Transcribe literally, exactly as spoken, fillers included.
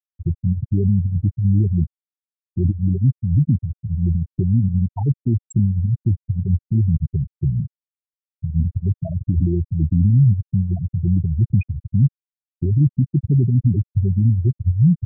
werden definieren. Wir die Menschen Wissenschaftler stellen und aufsetzen, Wissenschaftler und Studenten stellen. Die wissenschaftliche Bedingungen, die weniger Wissenschaften, der wichtigste Präsidenten ist Präsident Wittmann,